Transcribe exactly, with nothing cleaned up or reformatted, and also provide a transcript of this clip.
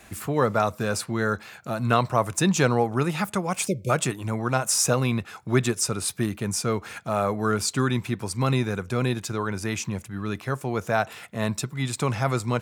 before about this, where uh, nonprofits in general really have to watch their budget. You know, we're not selling widgets, so to speak. And so uh, we're stewarding people's money that have donated to the organization. You have to be really careful with that. And typically you just don't have as much